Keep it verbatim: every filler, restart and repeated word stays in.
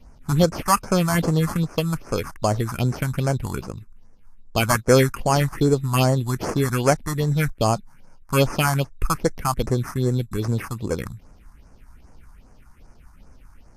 He had struck her imagination from the first by his unsentimentalism, by that very quietude of mind which he had elected in his thought for a sign of perfect competency in the business of living.